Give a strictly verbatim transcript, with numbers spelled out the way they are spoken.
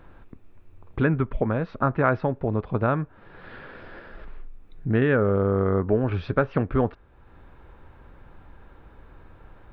pleine de promesses, intéressante pour Notre-Dame. Mais euh, bon, je ne sais pas si on peut en